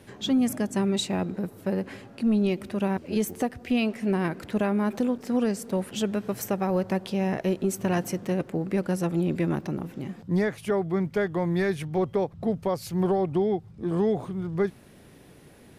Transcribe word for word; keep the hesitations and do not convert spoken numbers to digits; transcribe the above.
Że nie zgadzamy się, aby w gminie, która jest tak piękna, która ma tylu turystów, żeby powstawały takie instalacje typu biogazownie i biometanownie. Nie chciałbym tego mieć, bo to kupa smrodu, ruch.